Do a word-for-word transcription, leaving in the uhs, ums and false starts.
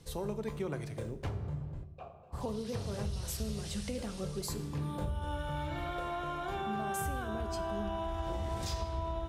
সৰ লগতে কিয় লাগি থাকেনো সৰুৰে পৰা মাছৰ মাজতে ডাঙৰ হৈছো মাছে আমাৰ জীৱন